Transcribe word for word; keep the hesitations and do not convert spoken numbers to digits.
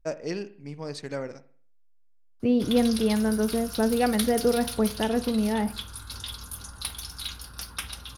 él mismo decir la verdad. Sí, y entiendo. Entonces, básicamente tu respuesta resumida es